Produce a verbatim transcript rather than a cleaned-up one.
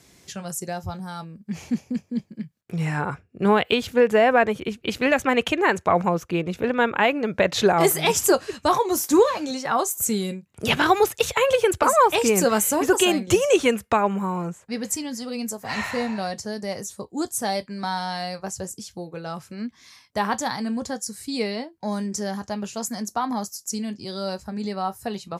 schon, was sie davon haben. Ja, nur ich will selber nicht, ich, ich will, dass meine Kinder ins Baumhaus gehen. Ich will in meinem eigenen Bett schlafen. Ist echt so. Warum musst du eigentlich ausziehen? Ja, warum muss ich eigentlich ins Baumhaus ist echt gehen? So, was soll Wieso das gehen eigentlich? Die nicht ins Baumhaus? Wir beziehen uns übrigens auf einen Film, Leute, der ist vor Urzeiten mal, was weiß ich wo, gelaufen. Da hatte eine Mutter zu viel und äh, hat dann beschlossen, ins Baumhaus zu ziehen und ihre Familie war völlig überfordert.